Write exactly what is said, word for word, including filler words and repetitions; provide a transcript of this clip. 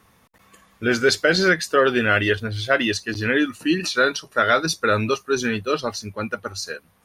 Les despeses extraordinàries necessàries que generi el fill seran sufragades per ambdós progenitors al cinquanta per cent.